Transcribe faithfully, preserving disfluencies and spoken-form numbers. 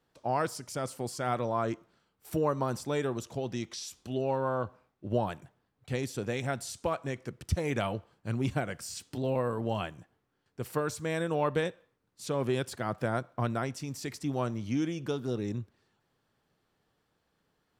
Our successful satellite four months later was called the Explorer one. Okay, so they had Sputnik, the potato, and we had Explorer one. The first man in orbit, Soviets got that, on nineteen sixty-one, Yuri Gagarin.